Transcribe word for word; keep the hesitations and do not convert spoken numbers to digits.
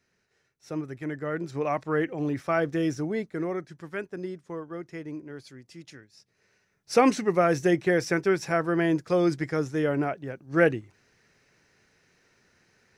Some of the kindergartens will operate only five days a week in order to prevent the need for rotating nursery teachers. Some supervised daycare centers have remained closed because they are not yet ready.